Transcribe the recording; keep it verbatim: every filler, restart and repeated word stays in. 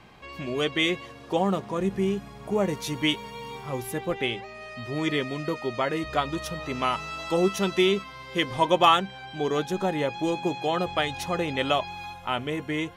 मु एबे कौन करिबी कुआडे जीवी आउ सेपटे भूईरे मुंड को बाड़े कांदुछंती माँ कहउछंती हे भगवान मो रोजगारिया पुओ को कौन पाई छड़े नेल आमे बे